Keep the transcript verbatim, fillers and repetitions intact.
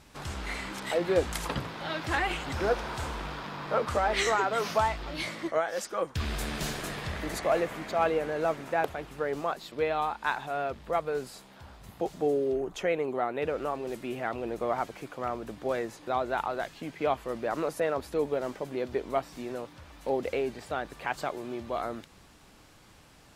How you doing? Okay. You good? Don't cry, you're right, don't bite. Alright, let's go. We just got a lift from Charlie and her lovely dad, thank you very much. We are at her brother's football training ground. They don't know I'm going to be here. I'm going to go have a kick around with the boys. I was at, I was at Q P R for a bit. I'm not saying I'm still good, I'm probably a bit rusty, you know. Old age is starting to catch up with me, but um,